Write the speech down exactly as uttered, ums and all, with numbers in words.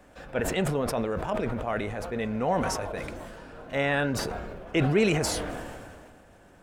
But its influence on the Republican Party has been enormous, I think. And it really has